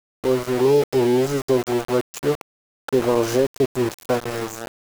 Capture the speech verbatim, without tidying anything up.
Rosemary est mise dans une voiture que l'on jette d'une falaise.